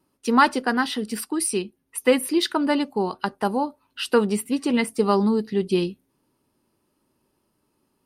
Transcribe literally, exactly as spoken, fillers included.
Тематика наших дискуссий стоит слишком далеко от того, что в действительности волнует людей.